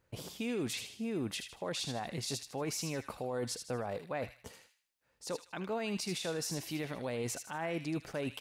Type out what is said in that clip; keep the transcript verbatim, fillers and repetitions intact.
A huge, huge portion of that is just voicing your chords the right way. So I'm going to show this in a few different ways. I do play